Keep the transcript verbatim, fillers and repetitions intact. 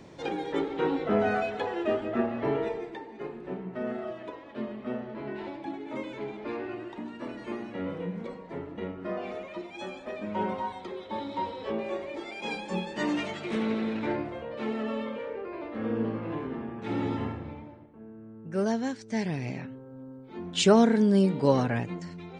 Глава вторая. Черный город.